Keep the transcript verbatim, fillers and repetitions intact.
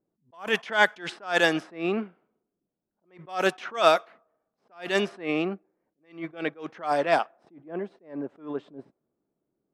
bought a tractor sight unseen. How many bought a truck sight unseen? And then you're going to go try it out. See, do you understand the foolishness